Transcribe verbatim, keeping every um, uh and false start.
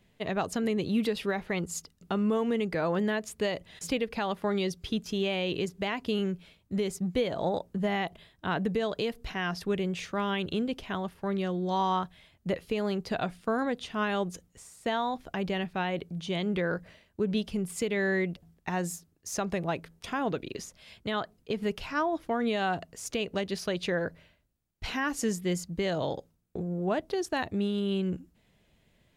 about something that you just referenced a moment ago, and that's that state of California's P T A is backing this bill that uh, the bill, if passed, would enshrine into California law that failing to affirm a child's self-identified gender would be considered as something like child abuse. Now, if the California state legislature passes this bill, what does that mean